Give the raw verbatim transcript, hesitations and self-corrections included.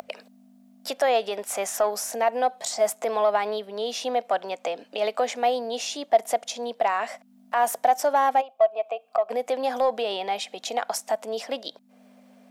Tito jedinci jsou snadno přestimulovaní vnějšími podněty, jelikož mají nižší percepční práh a zpracovávají podněty kognitivně hlouběji než většina ostatních lidí.